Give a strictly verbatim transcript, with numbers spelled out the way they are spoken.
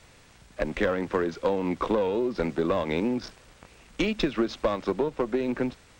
and caring for his own clothes and belongings, each is responsible for being con-